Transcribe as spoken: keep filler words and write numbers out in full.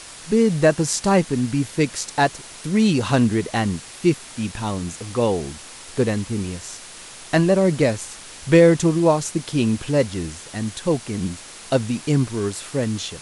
bid that the stipend be fixed at three hundred and fifty pounds of gold, good Anthemius, and let our guests bear to Ruas the king pledges and tokens of the emperor's friendship.